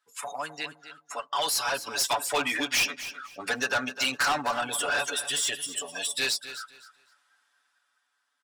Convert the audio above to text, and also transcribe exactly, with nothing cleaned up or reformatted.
Freundin von außerhalb und es war voll die Hübsche. Und wenn der dann mit denen kam, waren alle so, hä, was ist das jetzt und so, was ist das?